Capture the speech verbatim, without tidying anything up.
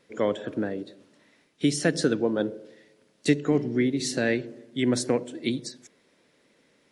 God had made. He said to the woman, "Did God really say you must not eat?"